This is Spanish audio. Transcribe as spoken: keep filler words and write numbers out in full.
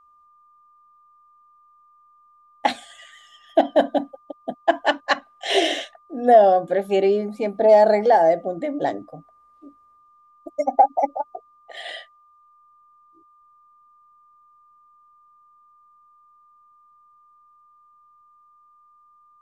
No, prefiero ir siempre arreglada de punta en blanco.